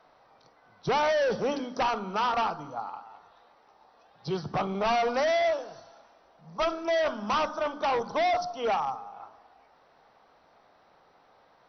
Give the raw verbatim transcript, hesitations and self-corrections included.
जय हिंद का नारा दिया, जिस बंगाल ने वंदे मातरम का उद्घोष किया,